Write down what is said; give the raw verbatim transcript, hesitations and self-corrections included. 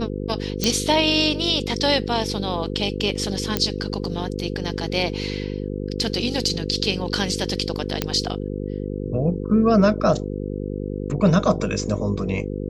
実際に、例えば、その経験、そのさんじゅっカ国回っていく中で、ちょっと命の危険を感じた時とかってありました？僕はなかっ、僕はなかったですね、本当に。